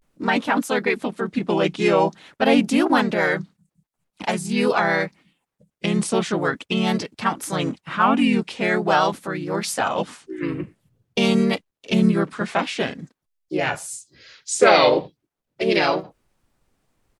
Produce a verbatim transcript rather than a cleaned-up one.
my counsel are grateful for people like you. But I do wonder, as you are in social work and counseling, how do you care well for yourself mm-hmm. in in your profession? Yes. So, you know,